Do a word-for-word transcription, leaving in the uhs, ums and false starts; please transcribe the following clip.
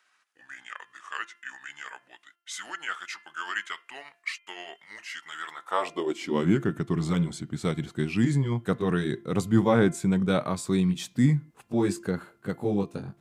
умение отдыхать и умение работать. Сегодня я хочу поговорить о том, что мучает, наверное, каждого человека, который занялся писательской жизнью, который разбивается иногда о свои мечты в поисках какого-то